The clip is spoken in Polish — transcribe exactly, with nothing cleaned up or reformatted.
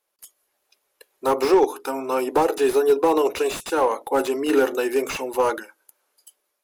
Na brzuch, tę najbardziej zaniedbaną część ciała, kładzie Miller największą wagę.